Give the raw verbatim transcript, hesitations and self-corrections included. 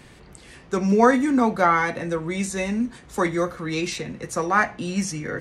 The more you know God and the reason for your creation, it's a lot easier